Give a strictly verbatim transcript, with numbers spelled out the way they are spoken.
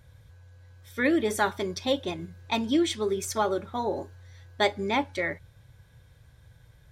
Fruit is often taken, and usually swallowed whole, but nectar